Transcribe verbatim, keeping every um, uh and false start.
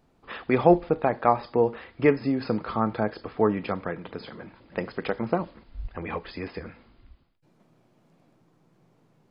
We hope that that gospel gives you some context before you jump right into the sermon. Thanks for checking us out, and we hope to see you soon.